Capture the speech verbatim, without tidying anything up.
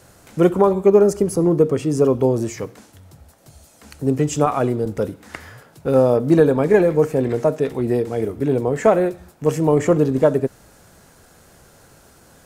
Vă recomand cu căldură, în schimb, să nu depășiți zero virgulă douăzeci și opt din pricina alimentării. Bilele mai grele vor fi alimentate o idee mai greu. Bilele mai ușoare vor fi mai ușor de ridicat decât